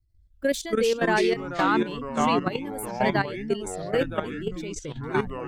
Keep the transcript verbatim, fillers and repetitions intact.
கிருஷ்ணதேவராயர் தாமே ஸ்ரீ வைணவ சம்பிரதாயத்தில் முறைப்படி தீட்சை பெற்றார்.